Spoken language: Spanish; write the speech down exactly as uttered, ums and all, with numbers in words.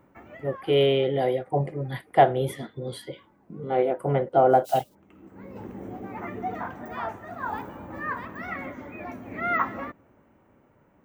Creo que le había comprado unas camisas, no sé. Me había comentado la tarde.